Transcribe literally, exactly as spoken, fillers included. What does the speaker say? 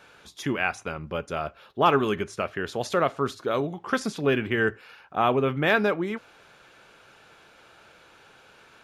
to ask them, but uh, a lot of really good stuff here. So I'll start off first, uh, Christmas related here, uh, with a man that we